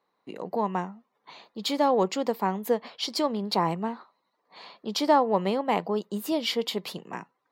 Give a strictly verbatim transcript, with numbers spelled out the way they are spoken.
旅游过吗？你知道我住的房子是旧民宅吗？你知道我没有买过一件奢侈品吗？